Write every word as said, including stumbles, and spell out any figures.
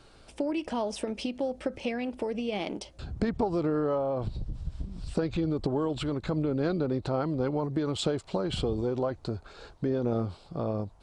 forty calls from people preparing for the end. People that are uh, thinking that the world's going to come to an end anytime, they want to be in a safe place, so they'd like to be in a uh,